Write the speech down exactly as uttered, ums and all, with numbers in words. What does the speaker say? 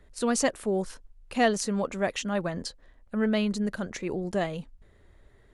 So I set forth, careless in what direction I went, and remained in the country all day.